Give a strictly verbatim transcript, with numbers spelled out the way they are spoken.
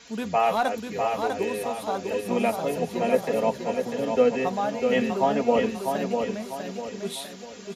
पूरे भारत पूरे भारत दो सौ साल दो लाख मुख्तलिफ इराक़ दاده امکان وارد